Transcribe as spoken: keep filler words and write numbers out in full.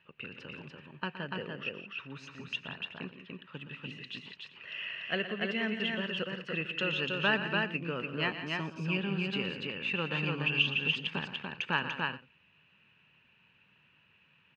popielcową, a Tadeusz tłustym czwartkiem, choćby fizycznie. Ale powiedziałam też bardzo odkrywczo, że dwa, dwa tygodnia są nierozdzielne. Środa nie może być czwartek.